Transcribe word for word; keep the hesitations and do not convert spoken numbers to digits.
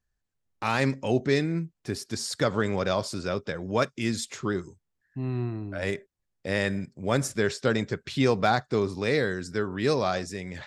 I'm open to discovering what else is out there. What is true, hmm. right? And once they're starting to peel back those layers, they're realizing